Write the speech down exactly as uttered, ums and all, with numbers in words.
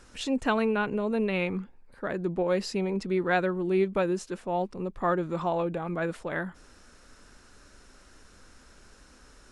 "Fortune-telling not know the name," cried the boy, seeming to be rather relieved by this default on the part of the hollow down by the flare.